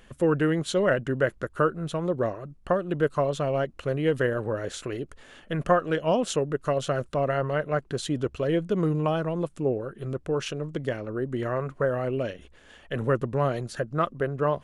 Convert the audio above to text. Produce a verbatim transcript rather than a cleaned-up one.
Before doing so, I drew back the curtains on the rod, partly because I like plenty of air where I sleep, and partly also because I thought I might like to see the play of the moonlight on the floor in the portion of the gallery beyond where I lay, and where the blinds had not been drawn.